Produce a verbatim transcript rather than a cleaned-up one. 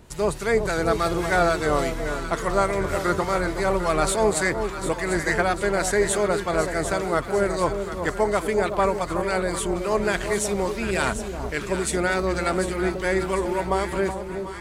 dos treinta de la madrugada de hoy. Acordaron retomar el diálogo a las once, lo que les dejará apenas seis horas para alcanzar un acuerdo que ponga fin al paro patronal en su nonagésimo día. El comisionado de la Major League Baseball, Rob Manfred,